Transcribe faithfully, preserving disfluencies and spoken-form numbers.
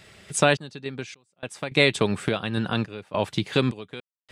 bezeichnete den Beschuss als Vergeltung für einen Angriff auf die Krimbrücke.